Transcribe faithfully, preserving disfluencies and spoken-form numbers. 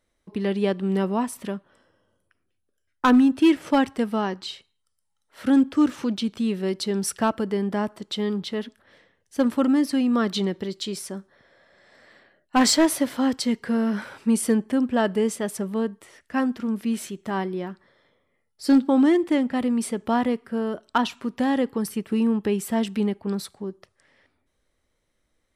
copilăria dumneavoastră? Amintiri foarte vagi, frânturi fugitive ce îmi scapă de îndată ce încerc să-mi formez o imagine precisă. Așa se face că mi se întâmplă adesea să văd ca într-un vis Italia. Sunt momente în care mi se pare că aș putea reconstitui un peisaj binecunoscut.